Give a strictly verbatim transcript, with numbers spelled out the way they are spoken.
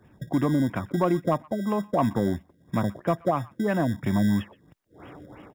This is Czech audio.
Dominika Kubalíka, Pablo Stampou, Marek Kapka, C N N Prima News.